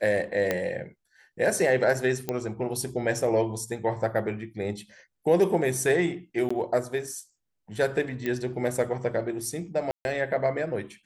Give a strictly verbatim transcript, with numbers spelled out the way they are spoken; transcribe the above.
É, é, é assim, aí, às vezes, por exemplo, quando você começa logo, você tem que cortar cabelo de cliente. Quando eu comecei, eu, às vezes, já teve dias de eu começar a cortar cabelo cinco da manhã e acabar meia-noite.